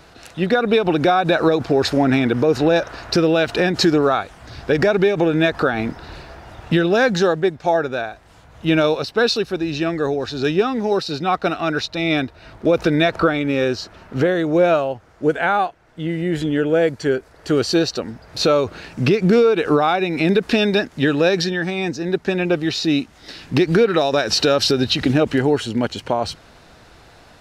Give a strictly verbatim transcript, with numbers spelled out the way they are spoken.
You've got to be able to guide that rope horse one-handed, both left, to the left and to the right. They've got to be able to neck rein. Your legs are a big part of that, you know, especially for these younger horses. A young horse is not going to understand what the neck rein is very well without you using your leg to, to assist them. So get good at riding independent, your legs and your hands independent of your seat. Get good at all that stuff so that you can help your horse as much as possible.